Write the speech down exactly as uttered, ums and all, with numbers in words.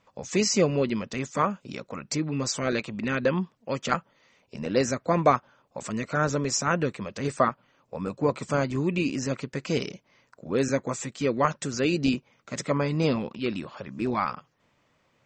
Ofisi ya Umoja Mataifa ya kuratibu masuala ya kibinadamu OCHA inaeleza kwamba wafanyakazi wa misaada wa kimataifa wamekuwa wakifanya juhudi za kipekee kuweza kuwafikia watu zaidi katika maeneo yaliyoharibiwa.